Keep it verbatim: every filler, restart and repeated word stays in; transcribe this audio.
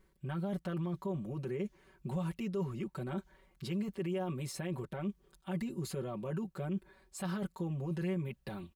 ᱱᱟᱜᱟᱨ ᱛᱟᱞᱢᱟ ᱠᱚ ᱢᱩᱫᱽᱨᱮ ᱜᱩᱣᱟᱦᱟᱴᱤ ᱫᱚ ᱦᱩᱭᱩᱜ ᱠᱟᱱᱟ ᱡᱮᱜᱮᱫ ᱨᱮᱭᱟᱜ ᱢᱤᱫᱥᱟᱭ ᱜᱚᱴᱟᱝ ᱟᱹᱰᱤ ᱩᱥᱟᱹᱨᱟ ᱵᱟᱹᱰᱚᱜ ᱠᱟᱱ ᱥᱟᱦᱟᱨ ᱠᱚ ᱢᱩᱫᱽᱨᱮ ᱢᱤᱫᱴᱟᱝ ᱾